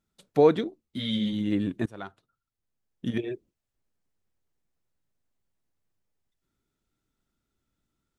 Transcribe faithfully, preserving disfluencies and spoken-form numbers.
pollo y ensalada. Y de-